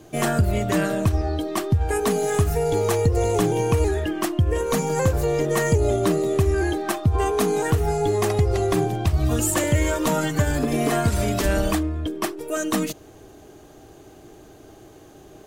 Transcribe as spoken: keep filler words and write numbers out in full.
Minha vida, da minha vida, da minha vida, da minha vida. Você é o amor da minha vida. Quando